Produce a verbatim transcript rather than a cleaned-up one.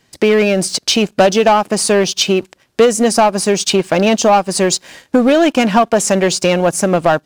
experienced chief budget officers, chief business officers, chief financial officers, who really can help us understand what some of our